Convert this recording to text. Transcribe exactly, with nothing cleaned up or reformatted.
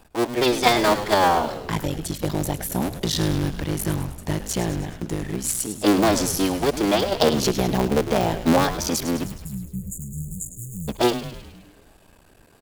Plus encore. Avec différents accents, je me présente, Tatiana de Russie. Et moi je suis Whitney et je viens d'Angleterre. Moi je suis... Et